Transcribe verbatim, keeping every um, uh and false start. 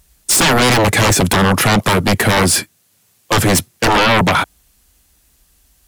so red in the case of Donald Trump, though, because of his immoral behavior.